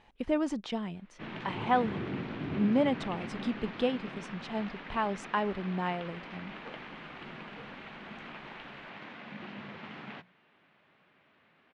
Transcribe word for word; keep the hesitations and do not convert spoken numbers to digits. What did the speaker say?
If there was a giant, a hellhound, a minotaur to keep the gate of this enchanted palace, I would annihilate him.